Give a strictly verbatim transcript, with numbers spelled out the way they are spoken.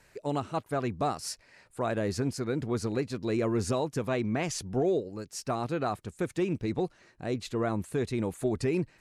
on a Hutt Valley bus. Friday's incident was allegedly a result of a mass brawl that started after fifteen people, aged around thirteen or fourteen,